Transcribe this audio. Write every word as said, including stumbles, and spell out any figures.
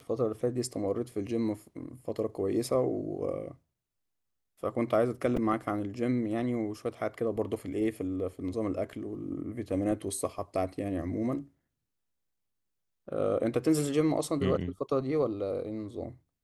الفترة اللي فاتت دي استمريت في الجيم ف- فترة كويسة و... فكنت عايز اتكلم معاك عن الجيم يعني، وشوية حاجات كده برضه في الايه في, ال... في نظام الاكل والفيتامينات والصحة بتاعتي يعني عموما. أه... انت بتنزل الجيم اصلا دلوقتي امم الفترة دي ولا ايه النظام؟